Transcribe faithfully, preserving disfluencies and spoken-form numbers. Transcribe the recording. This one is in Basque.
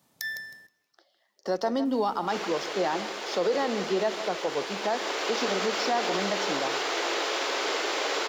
Tratamendua amaitu ostean, soberan geratutako botikak ez gordetzea gomendatzen da.